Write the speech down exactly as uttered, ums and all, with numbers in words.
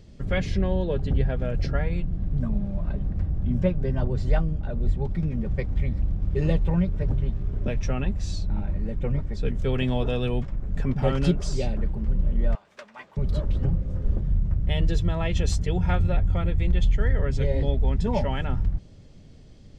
Professional, or did you have a trade? No, I, in fact, when I was young, I was working in the factory, electronic factory. Electronics? Uh, electronic factory. So building all the little components? The chips, yeah, the components, yeah, the microchips, you know. And does Malaysia still have that kind of industry, or is it yeah. more gone to no. China?